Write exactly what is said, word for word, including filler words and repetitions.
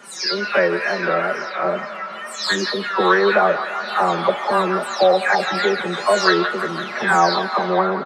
info and uh, uh, recent story about um, the fun false accusations of racism can have on someone.